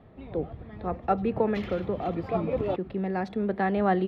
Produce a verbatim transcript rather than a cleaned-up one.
तो तो आप अब भी कमेंट कर दो अब, इसलिए क्योंकि मैं लास्ट में बताने वाली